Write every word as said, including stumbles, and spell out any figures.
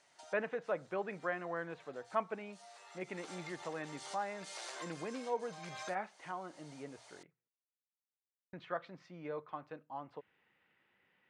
Benefits like building brand awareness for their company, making it easier to land new clients, and winning over the best talent in the industry. Construction C E O content on social